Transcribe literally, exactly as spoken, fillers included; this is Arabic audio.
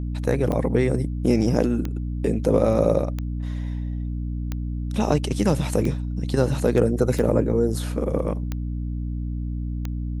محتاج العربية دي؟ يعني هل انت بقى، لا أك- اكيد هتحتاجها، اكيد هتحتاجها لان انت داخل على جواز. ف